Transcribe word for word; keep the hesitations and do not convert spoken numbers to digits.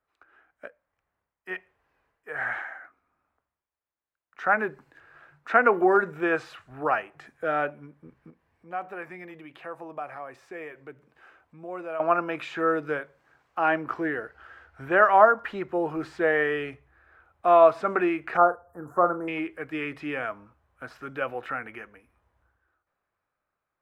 It, uh, trying to trying to word this right. Uh, not that I think I need to be careful about how I say it, but more that I want to make sure that I'm clear. There are people who say, "Oh, somebody cut in front of me at the A T M. That's the devil trying to get me."